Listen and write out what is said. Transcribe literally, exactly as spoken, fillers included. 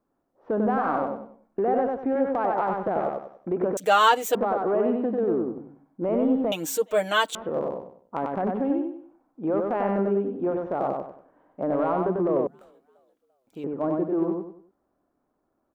So now, let us purify ourselves, because God is about ready to do many things supernatural. Our country, your family, yourself, and around the globe. He is going to do